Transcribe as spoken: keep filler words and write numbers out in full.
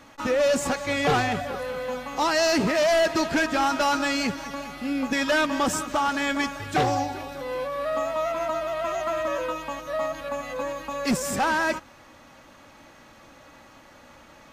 दे सकिया आए हे दुख जांदा नहीं दिल मस्ताने विचों इस